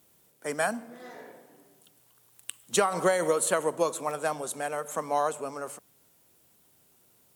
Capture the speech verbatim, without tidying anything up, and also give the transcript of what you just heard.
Amen? Amen? John Gray wrote several books. One of them was Men Are From Mars, Women Are From